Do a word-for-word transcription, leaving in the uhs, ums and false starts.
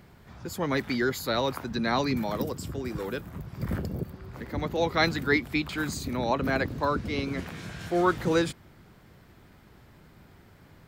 This one might be your style. It's the Denali model. It's fully loaded. They come with all kinds of great features, you know, automatic parking, forward collision.